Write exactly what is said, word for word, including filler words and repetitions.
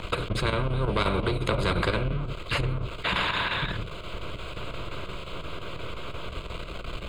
Không sao, nếu mà bạn mục đích tập giảm cân